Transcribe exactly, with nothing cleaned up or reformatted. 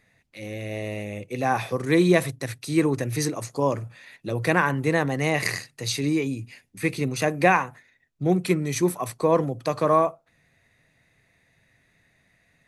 آه، إلى حرية في التفكير وتنفيذ الأفكار. لو كان عندنا مناخ تشريعي وفكري مشجع، ممكن نشوف أفكار مبتكرة